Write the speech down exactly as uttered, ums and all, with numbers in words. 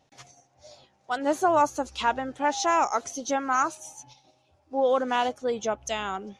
When there is a loss of cabin pressure, oxygen masks will automatically drop down.